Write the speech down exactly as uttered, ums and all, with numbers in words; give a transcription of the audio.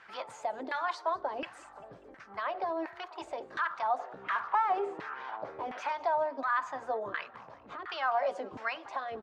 Get seven dollar small bites, nine dollars and fifty cents cocktails, half price, and ten dollar glasses of wine. Happy hour is a great time